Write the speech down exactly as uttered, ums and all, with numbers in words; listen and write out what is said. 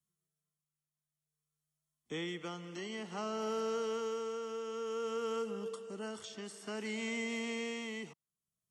ای بنده حق رخش سری